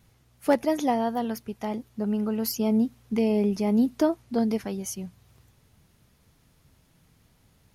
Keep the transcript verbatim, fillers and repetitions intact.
Fue trasladada al Hospital Domingo Luciani de El Llanito, donde falleció.